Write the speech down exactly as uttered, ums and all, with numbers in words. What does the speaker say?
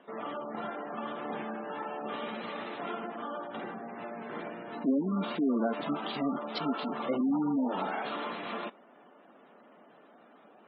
When you feel like you can't take it anymore,